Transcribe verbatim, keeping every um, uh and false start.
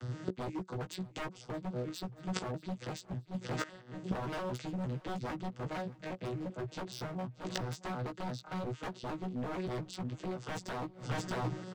Jeg går til domsforberedelse, du får blive kristne, blive kristne. For lavslimerne bliver hjælpet på vej af ende på tæt sommer. Jeg tager start og gas, og det flot, jeg vil nå i land, som det flere frister, frister.